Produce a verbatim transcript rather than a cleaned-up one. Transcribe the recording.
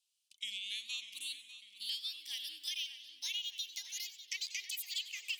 इल्ले वापरून लवंग घालून बरें बरें रितीन तो करून आमी आमच्या सोयऱ्यांक खावंक